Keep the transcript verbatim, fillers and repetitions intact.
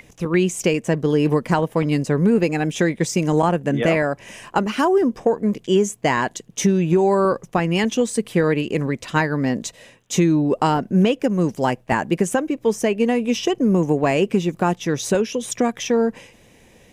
three states, I believe, where Californians are moving, and I'm sure you're seeing a lot of them yeah. there. Um, how important is that to your financial security in retirement to uh, make a move like that? Because some people say, you know, you shouldn't move away because you've got your social structure.